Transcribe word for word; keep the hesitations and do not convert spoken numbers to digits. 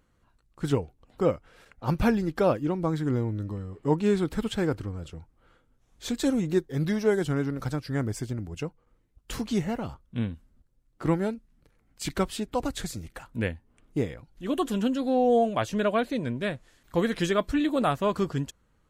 그죠? 그러니까 안 팔리니까 이런 방식을 내놓는 거예요. 여기에서 태도 차이가 드러나죠. 실제로 이게 엔드 유저에게 전해주는 가장 중요한 메시지는 뭐죠? 투기해라. 음. 그러면 집값이 떠받쳐지니까. 네. 예요. 이것도 둔촌주공 맞춤이라고 할 수 있는데 거기서 규제가 풀리고 나서 그 근처